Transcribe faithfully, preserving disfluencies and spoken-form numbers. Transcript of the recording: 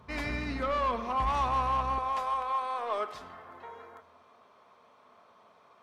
your heart.